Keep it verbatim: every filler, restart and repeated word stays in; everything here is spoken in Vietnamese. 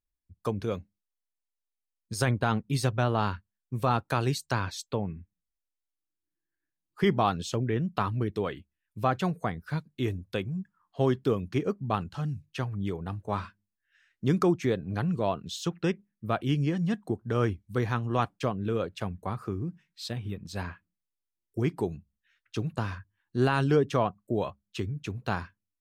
Công thương. Danh tàng Isabella và Callista Stone. Khi bạn sống đến tám mươi tuổi và trong khoảnh khắc yên tĩnh, hồi tưởng ký ức bản thân trong nhiều năm qua, những câu chuyện ngắn gọn, xúc tích và ý nghĩa nhất cuộc đời về hàng loạt chọn lựa trong quá khứ sẽ hiện ra. Cuối cùng, chúng ta là lựa chọn của chính chúng ta.